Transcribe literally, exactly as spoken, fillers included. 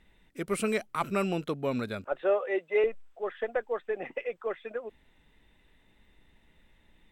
এই প্রসঙ্গে আপনার মন্তব্য আমরা জানব। আচ্ছা, এই যে কোশ্চেনটা করছেন এই কোশ্চেনের